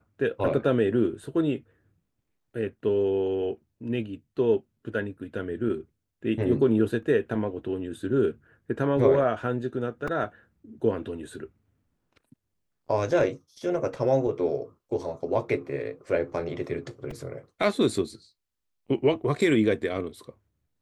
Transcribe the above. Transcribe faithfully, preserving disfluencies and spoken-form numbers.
で、はい。温める。そこに、えっと、ネギと豚肉炒める。で、うん。横に寄せて卵投入する。で、卵はい。が半熟になったらご飯投入する。あ、じゃあ一応なんか卵とご飯を分けてフライパンに入れてるってことですよね。あ、そうです、そうです。わ、分ける以外ってあるんですか？